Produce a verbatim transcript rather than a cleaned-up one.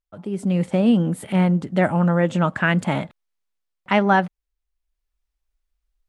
these new things and their own original content. I love